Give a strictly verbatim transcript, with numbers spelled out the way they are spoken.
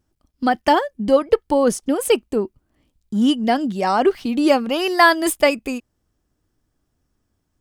ಮತ್ತ ದೊಡ್ಡ್ ಪೋಸ್ಟ್‌ನೂ ಸಿಕ್ತು. ಈಗ್ ನಂಗ್ ಯಾರೂ ಹಿಡಿಯವ್ರೇ ಇಲ್ಲ ಅನ್ನಸ್ತೈತಿ.